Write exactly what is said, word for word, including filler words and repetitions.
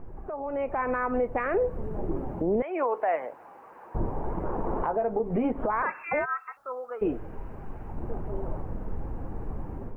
तो होने का नाम निशान नहीं होता है। अगर बुद्धि स्वास्थ्य हो गई